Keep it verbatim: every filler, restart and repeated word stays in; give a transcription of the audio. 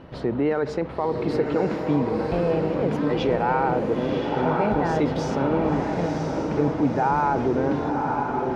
O C D, elas sempre falam que isso aqui é um filho, né? É mesmo. É gerado, né? Tem uma é concepção, tem um cuidado, né?